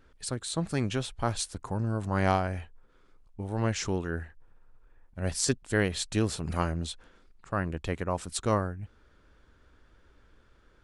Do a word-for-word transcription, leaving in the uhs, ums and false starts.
It's like something just past the corner of my eye, over my shoulder, and I sit very still sometimes, trying to take it off its guard.